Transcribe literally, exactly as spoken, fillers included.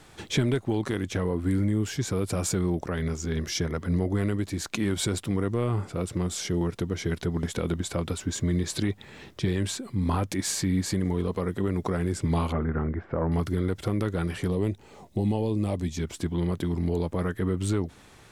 შემდეგ ვოლკერი ჩავა ვილნიუსში, სადაც ასევე უკრაინაზე იმსჯელებენ. მოგვიანებით ის კიევს ესტუმრება, სადაც მას შეუერთება შეერთებული შტატების თავდაცვის მინისტრი ჯეიმს მატისი. ისინი მოილაპარაკებენ უკრაინის მაღალი რანგის წარმომადგენლებთან და განიხილავენ მომავალ ნაბიჯებს დიპლომატიურ მოლაპარაკებებზე.